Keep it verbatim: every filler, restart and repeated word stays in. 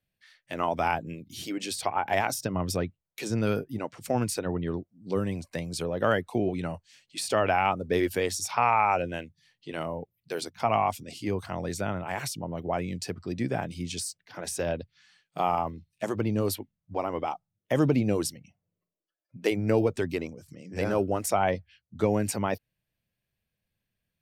and all that. And he would just talk. I asked him, I was like, because in the, you know, performance center, when you're learning things, they're like, all right, cool. You know, you start out and the baby face is hot, and then, you know, there's a cutoff and the heel kind of lays down. And I asked him, I'm like, why do you typically do that? And he just kind of said, um, everybody knows what I'm about. Everybody knows me. They know what they're getting with me. They yeah. know once I go into my